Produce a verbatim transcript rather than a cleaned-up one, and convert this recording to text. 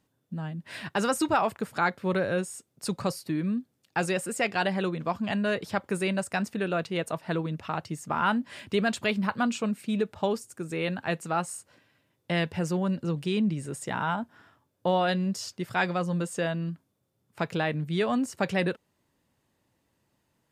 Nein. Also was super oft gefragt wurde, ist zu Kostümen. Also es ist ja gerade Halloween-Wochenende. Ich habe gesehen, dass ganz viele Leute jetzt auf Halloween-Partys waren. Dementsprechend hat man schon viele Posts gesehen, als was äh, Personen so gehen dieses Jahr. Und die Frage war so ein bisschen, verkleiden wir uns? Verkleidet